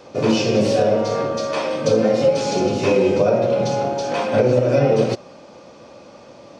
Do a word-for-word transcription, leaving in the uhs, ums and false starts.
Destinação do México, vinte e quatro,